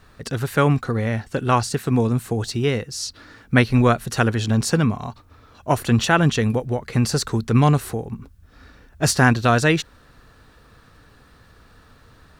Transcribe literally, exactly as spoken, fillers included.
of a film career that lasted for more than forty years, making work for television and cinema, often challenging what Watkins has called the monoform, a standardisation